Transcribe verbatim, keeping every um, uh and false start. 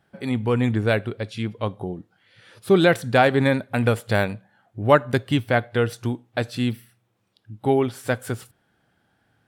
any burning desire to achieve a goal. So let's dive in and understand what the key factors to achieve goal success.